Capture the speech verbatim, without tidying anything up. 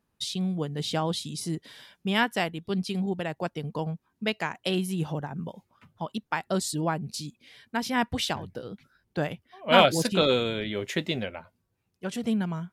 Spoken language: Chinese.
新闻的消息是，明仔载日本政府要来决定讲要给 A Z 给咱无，哦，一百二十万剂。那现在不晓得，对，那我这个有确定的啦，有确定的吗？